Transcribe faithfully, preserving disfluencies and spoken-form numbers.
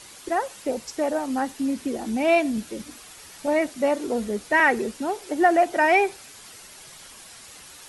se observa más nítidamente. Puedes ver los detalles, ¿no? Es la letra E.